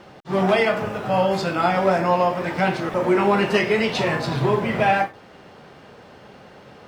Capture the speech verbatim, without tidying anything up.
We're way up in the polls in Iowa and all over the country, but we don't want to take any chances. We'll be back.